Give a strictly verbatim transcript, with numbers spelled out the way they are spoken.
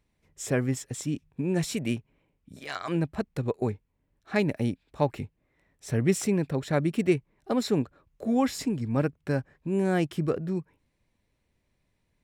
Service ꯑꯁꯤ ꯉꯁꯤꯗꯤ ꯌꯥꯝꯅ ꯐꯠꯇꯕ ꯑꯣꯏ ꯍꯥꯏꯅ ꯑꯩ ꯐꯥꯎꯈꯤ꯫ ꯁꯔꯚꯤꯁꯁꯤꯡꯅ ꯊꯧꯁꯥꯕꯤꯈꯤꯗꯦ ꯑꯃꯁꯨꯡ ꯀꯣꯔꯁꯁꯤꯡꯒꯤ ꯃꯔꯛꯇ ꯉꯥꯏꯈꯤꯕ ꯑꯗꯨ